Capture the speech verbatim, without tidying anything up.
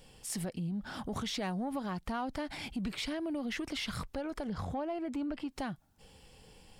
צבעים, וכשהאהובה ראתה אותה, היא ביקשה ממנו רשות לשכפל אותה לכל הילדים בכיתה.